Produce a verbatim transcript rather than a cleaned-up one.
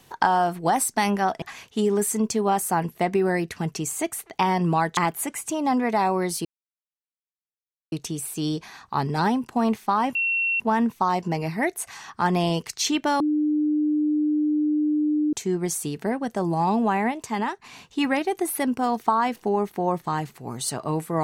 of West Bengal. He listened to us on February twenty-sixth and March at sixteen hundred hours U T C on nine point five one five megahertz on a Chibo two receiver with a long wire antenna. He rated the SINPO five four four five four, so overall